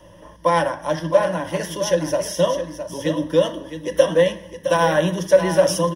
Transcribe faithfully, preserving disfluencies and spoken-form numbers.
para ajudar na ressocialização do reeducando e também da industrialização